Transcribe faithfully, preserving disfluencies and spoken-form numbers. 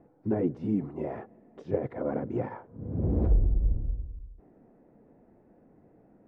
Найди мне Джека Воробья.